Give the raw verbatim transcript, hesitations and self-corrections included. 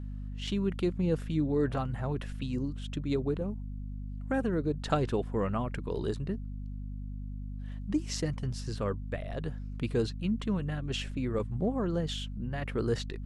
She would give me a few words on how it feels to be a widow. Rather a good title for an article, isn't it? These sentences are bad because into an atmosphere of more or less naturalistic